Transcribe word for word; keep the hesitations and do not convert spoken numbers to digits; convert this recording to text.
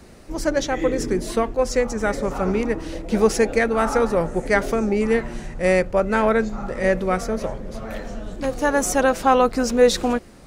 Você deixar por escrito, só conscientizar a sua família que você quer doar seus órgãos, porque a família é, pode na hora é, doar seus órgãos. Doutora, a senhora falou que os meios de comunicação